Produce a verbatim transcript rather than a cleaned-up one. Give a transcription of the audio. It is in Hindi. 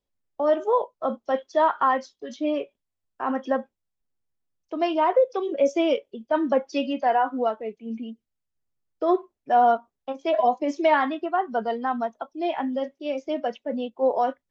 और वो अ, बच्चा आज तुझे अ, मतलब तुम्हें याद है तुम ऐसे एकदम बच्चे की तरह हुआ करती थी। तो अ, ऐसे ऑफिस में आने के बाद बदलना मत अपने अंदर के ऐसे बचपने को और